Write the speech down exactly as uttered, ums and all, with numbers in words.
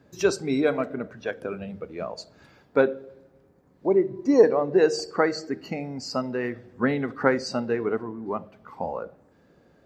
It's just me. I'm not going to project that on anybody else. But what it did on this Christ the King Sunday, Reign of Christ Sunday, whatever we want to call it,